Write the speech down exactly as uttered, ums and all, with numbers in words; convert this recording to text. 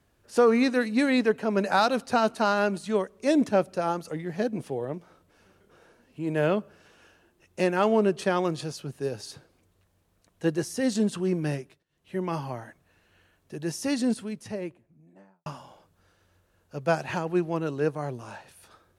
So either you're either coming out of tough times, you're in tough times, or you're heading for them, you know. And I want to challenge us with this. The decisions we make, hear my heart, the decisions we take now about how we want to live our life